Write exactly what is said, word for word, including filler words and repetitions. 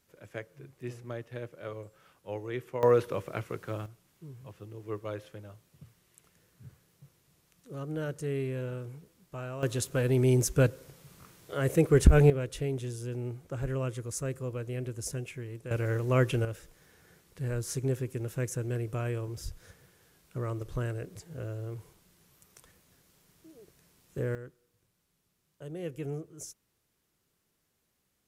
effect this mm-hmm. might have, or, or rainforest of Africa, mm-hmm. of the Nobel Prize winner? Well, I'm not a uh, biologist by any means, but I think we're talking about changes in the hydrological cycle by the end of the century that are large enough to have significant effects on many biomes around the planet. Uh, there, I may have given